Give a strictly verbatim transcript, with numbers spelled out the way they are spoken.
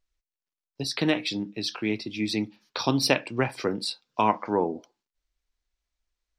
This connection is created using concept reference arc role.